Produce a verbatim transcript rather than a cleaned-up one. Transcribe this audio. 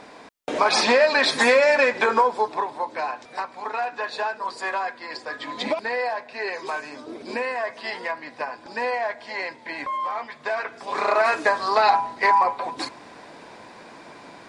Mas se eles vierem de novo provocar, a porrada já não será aqui esta Jiu-Jitsu. Nem aqui em Marinho, nem aqui em Amitana, nem aqui em Piro. Vamos dar porrada lá em Maputo.